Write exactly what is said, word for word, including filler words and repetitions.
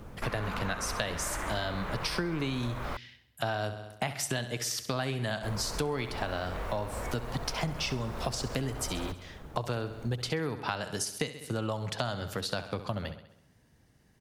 academic in that space, um, a truly uh, excellent explainer and storyteller of the potential and possibility of a material palette that's fit for the long term and for a circular economy.